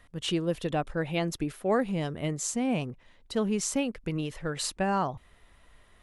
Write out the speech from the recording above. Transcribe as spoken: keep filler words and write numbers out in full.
But she lifted up her hands before him and sang till he sank beneath her spell.